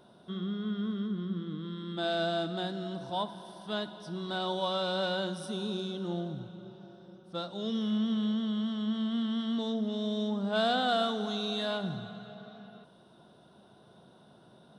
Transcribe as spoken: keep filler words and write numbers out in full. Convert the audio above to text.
أما من خفت موازينه فأمه هاوية